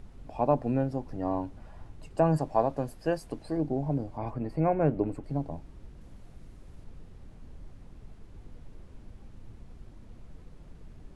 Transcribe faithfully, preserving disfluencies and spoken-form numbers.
받아보면서 그냥 직장에서 받았던 스트레스도 풀고 하면, 아 근데 생각만 해도 너무 좋긴 하다.